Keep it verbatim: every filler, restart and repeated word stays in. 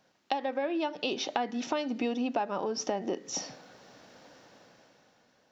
At a very young age I defined beauty by my own standards